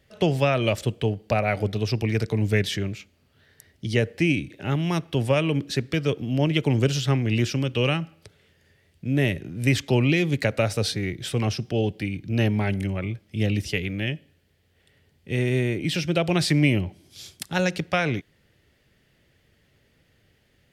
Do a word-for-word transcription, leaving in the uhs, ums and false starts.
το βάλω αυτό το παράγοντα τόσο πολύ για τα conversions. Γιατί άμα το βάλω σε επίπεδο μόνο για conversions, αν μιλήσουμε τώρα, ναι, δυσκολεύει η κατάσταση στο να σου πω ότι ναι, manual, η αλήθεια είναι. Ε, ίσως μετά από ένα σημείο. Αλλά και πάλι.